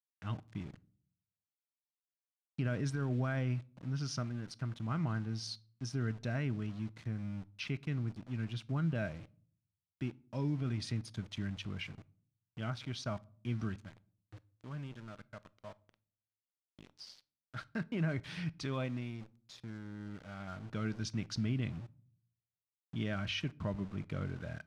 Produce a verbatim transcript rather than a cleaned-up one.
out view. You know, is there a way, and this is something that's come to my mind, is is there a day where you can check in with, you know, just one day, be overly sensitive to your intuition. You ask yourself everything. Do I need another cup of coffee? Yes. You know, do I need to uh, go to this next meeting? Yeah, I should probably go to that.